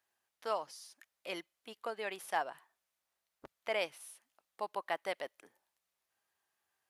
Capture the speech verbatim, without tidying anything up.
dos. El Pico de Orizaba. tres. Popocatépetl.